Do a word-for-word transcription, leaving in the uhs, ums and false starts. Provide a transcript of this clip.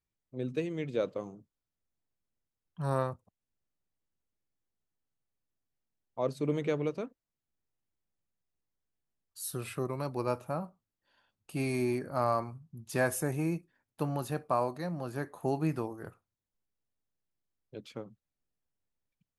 मिलते ही मिट जाता हूँ। हाँ। और शुरू में क्या बोला था? शु- शुरू में बोला था कि अम, जैसे ही तुम मुझे पाओगे मुझे खो भी दोगे। अच्छा।